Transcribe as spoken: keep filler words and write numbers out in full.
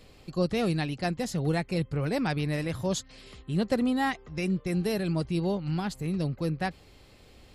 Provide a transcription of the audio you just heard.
Picoteo en Alicante asegura que el problema viene de lejos y no termina de entender el motivo, más teniendo en cuenta